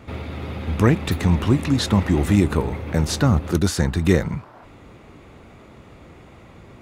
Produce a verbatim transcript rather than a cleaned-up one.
Brake to completely stop your vehicle and start the descent again.